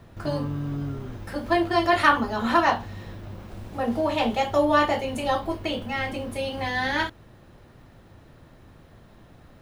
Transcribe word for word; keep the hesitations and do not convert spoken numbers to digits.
คือคือเพื่อนๆก็ทำเหมือนกับว่าแบบเหมือนกูเห็นแก่ตัวแต่จริงๆแล้วกูติดงานจริงๆนะ